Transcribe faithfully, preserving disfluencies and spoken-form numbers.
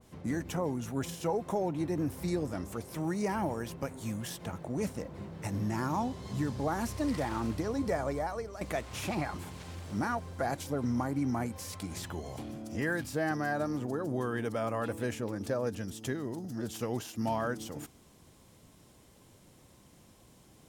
Your toes were so cold you didn't feel them for three hours, but you stuck with it. And now, you're blasting down Dilly-Dally Alley like a champ. Mount Bachelor Mighty Might Ski School. Here at Sam Adams, we're worried about artificial intelligence too. It's so smart, so